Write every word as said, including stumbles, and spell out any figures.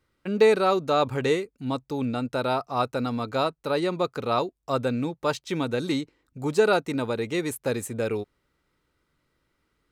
ಖಂಡೇ ರಾವ್ ದಾಭಡೆ ಮತ್ತು ನಂತರ ಆತನ ಮಗ ತ್ರಯಂಬಕ್ ರಾವ್ ಅದನ್ನು ಪಶ್ಚಿಮದಲ್ಲಿ ಗುಜರಾತಿನವರೆಗೆ ವಿಸ್ತರಿಸಿದರು.